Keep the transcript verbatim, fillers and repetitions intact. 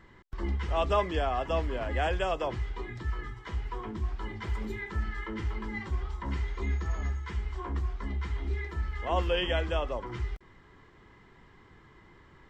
Adam ya, adam ya. Geldi adam. Vallahi geldi adam.